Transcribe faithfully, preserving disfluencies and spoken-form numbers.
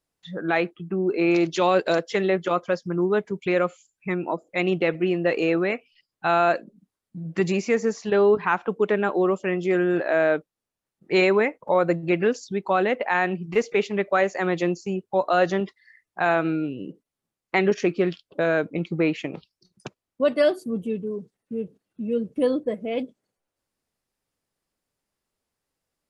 like to do a jaw, uh, chin lift jaw thrust maneuver to clear off him of any debris in the airway. Uh, the G C S is slow, have to put in an oropharyngeal uh, airway, or the giddles we call it, and this patient requires emergency for urgent um, endotracheal uh, intubation. What else would you do? You, you'll tilt the head?